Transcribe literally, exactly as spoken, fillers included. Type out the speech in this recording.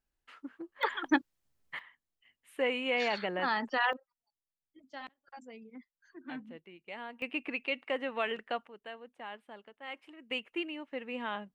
सही है या गलत? हाँ, चार। चार का सही है। अच्छा ठीक है, हाँ, क्योंकि क्रिकेट का जो वर्ल्ड कप होता है वो चार साल का था। एक्चुअली देखती नहीं हूँ, फिर भी हाँ,